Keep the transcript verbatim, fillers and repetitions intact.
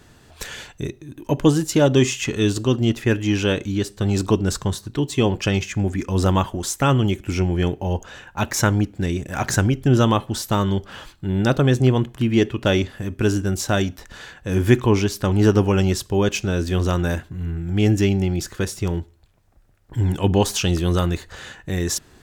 Opozycja dość zgodnie twierdzi, że jest to niezgodne z konstytucją. Część mówi o zamachu stanu, niektórzy mówią o aksamitnej, aksamitnym zamachu stanu. Natomiast niewątpliwie tutaj prezydent Said wykorzystał niezadowolenie społeczne związane między innymi z kwestią obostrzeń związanych z